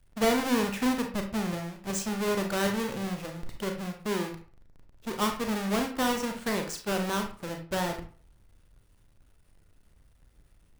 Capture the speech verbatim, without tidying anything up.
Then he entreated Peppino, as he would a guardian angel, to give him food. He offered him one thousand francs for a mouthful of bread.